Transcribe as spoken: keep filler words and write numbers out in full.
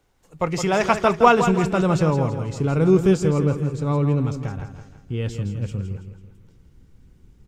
Porque si la dejas tal cual es un cristal demasiado gordo, y si la reduces se, vuelve, se va volviendo más cara. Y es un, es un lío.